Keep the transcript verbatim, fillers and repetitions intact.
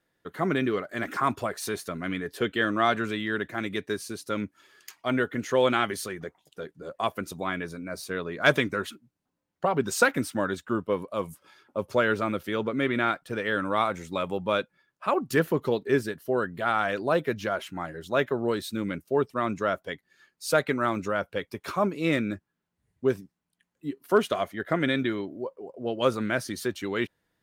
they're coming into it in a complex system. I mean, it took Aaron Rodgers a year to kind of get this system under control. And obviously the, the, the offensive line isn't necessarily, I think there's probably the second smartest group of, of, of players on the field, but maybe not to the Aaron Rodgers level. But how difficult is it for a guy like a Josh Myers, like a Royce Newman, fourth round draft pick, second round draft pick, to come in with, first off, you're coming into what was a messy situation